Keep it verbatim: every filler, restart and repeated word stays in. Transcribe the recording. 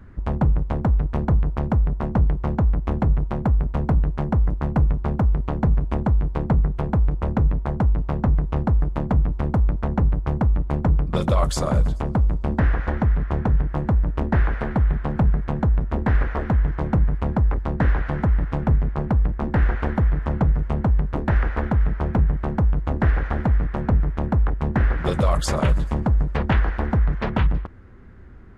The dark side. The dark side.